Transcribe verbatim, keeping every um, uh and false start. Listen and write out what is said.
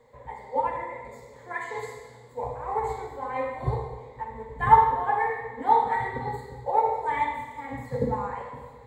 as water is precious for our survival, and without water, no animals or plants can survive.